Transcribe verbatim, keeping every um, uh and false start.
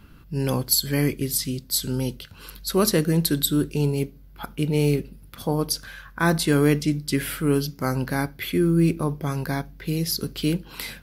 knots, very easy to make. So what you're going to do in a in a pot, add your already defrosted banga puree or banga paste. Okay,